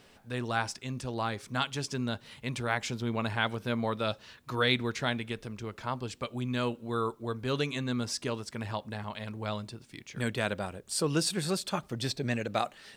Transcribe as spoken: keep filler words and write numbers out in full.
they last into life, not just in the interactions we want to have with them or the grade we're trying to get them to accomplish, but we know we're we're building in them a skill that's going to help now and well into the future. No doubt about it. So listeners, let's talk for just a minute about